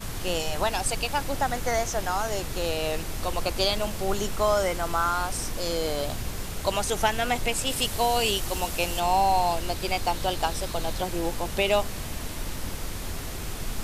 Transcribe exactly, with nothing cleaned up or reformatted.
que, bueno, se quejan justamente de eso, ¿no? De que como que tienen un público de nomás, eh, como su fandom específico y como que no, no tiene tanto alcance con otros dibujos, pero